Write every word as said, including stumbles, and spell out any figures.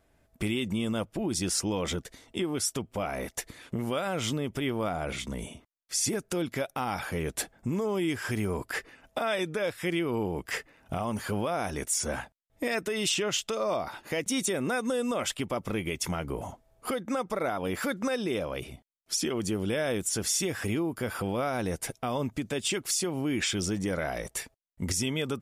Передние на пузе сложит и выступает. Важный-приважный. Все только ахают. Ну и хрюк. Ай да хрюк. А он хвалится. Это еще что? Хотите, на одной ножке попрыгать могу? Хоть на правой, хоть на левой. Все удивляются, все хрюка хвалят, а он пятачок все выше задирает. К зиме до